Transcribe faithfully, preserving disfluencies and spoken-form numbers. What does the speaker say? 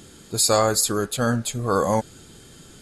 decides to return to her own